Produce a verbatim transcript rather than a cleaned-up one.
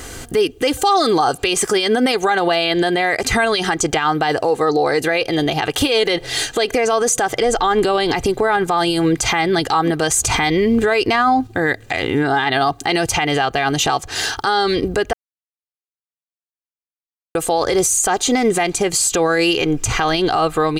they they fall in love basically, and then they run away, and then they're eternally hunted down by the overlords, right? And then they have a kid, and like there's all this stuff. It is ongoing. I think we're on volume ten, like omnibus ten right now, or I don't know. I know ten is out there on the shelf, um, but. Beautiful. It is such an inventive story in telling of Romeo